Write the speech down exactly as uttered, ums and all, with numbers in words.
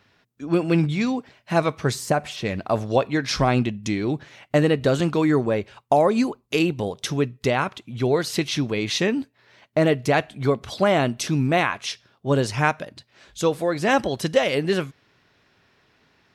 when, when you have a perception of what you're trying to do and then it doesn't go your way, are you able to adapt your situation and adapt your plan to match what has happened? So for example, today, and this is a